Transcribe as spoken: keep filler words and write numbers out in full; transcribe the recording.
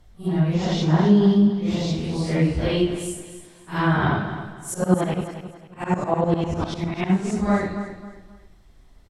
you know, you're touching money, you're touching people's dirty plates. Um, so like, as always, washing your hands is important.